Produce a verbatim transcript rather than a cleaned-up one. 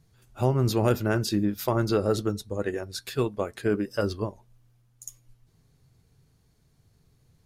Hellman's wife Nancy finds her husband's body and is killed by Kirby as well.